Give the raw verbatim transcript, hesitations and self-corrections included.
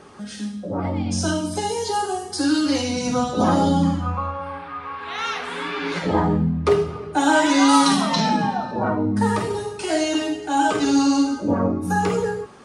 Some things you like to leave alone. Are you complicated? Are you